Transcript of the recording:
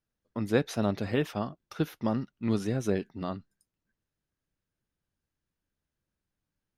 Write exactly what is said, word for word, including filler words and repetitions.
Und selbsternannte Helfer trifft man nur sehr selten an.